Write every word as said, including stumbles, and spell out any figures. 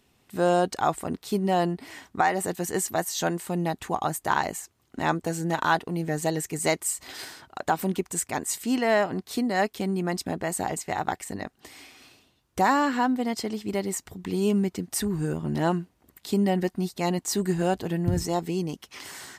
wird, auch von Kindern, weil das etwas ist, was schon von Natur aus da ist. Ja, das ist eine Art universelles Gesetz. Davon gibt es ganz viele und Kinder kennen die manchmal besser als wir Erwachsene. Da haben wir natürlich wieder das Problem mit dem Zuhören. Ja. Kindern wird nicht gerne zugehört oder nur sehr wenig.